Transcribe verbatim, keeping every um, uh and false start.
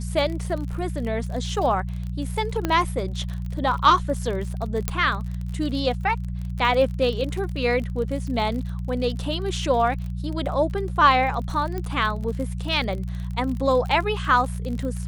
send some prisoners ashore, he sent a message to the officers of the town to the effect that if they interfered with his men when they came ashore, he would open fire upon the town with his cannon and blow every house into